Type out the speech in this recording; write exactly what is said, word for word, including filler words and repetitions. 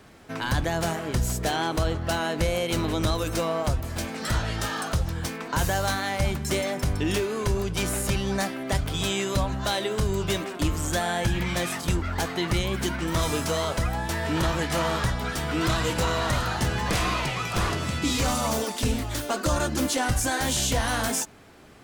А давай с тобой поверим в Новый год. А давайте, люди, сильно так его полюбим, и взаимностью ответит Новый год, Новый год, Новый год. Ёлки по городу мчатся, счастье